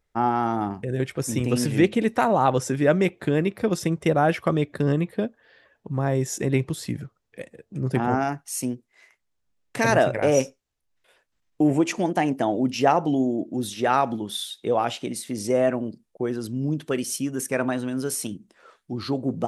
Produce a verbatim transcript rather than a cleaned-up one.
Ah, Entendeu? Tipo assim, você vê entendi. que ele tá lá, você vê a mecânica, você interage com a mecânica, mas ele é impossível. É, não tem como. Ah, sim. É muito sem Cara, graça. é, eu vou te contar então. O Diablo, os Diablos, eu acho que eles fizeram coisas muito parecidas, que era mais ou menos assim. O jogo